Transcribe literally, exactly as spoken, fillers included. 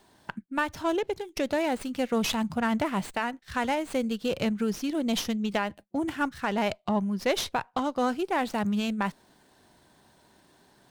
مطالبتون جدای از اینکه روشن کننده هستن، خلأ زندگی امروزی رو نشون میدن، اون هم خلأ آموزش و آگاهی در زمینه